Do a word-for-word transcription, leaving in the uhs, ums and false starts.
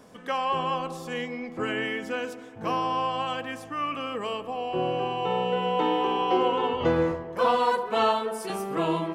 God sing praises, God is ruler of all. God mounts his throne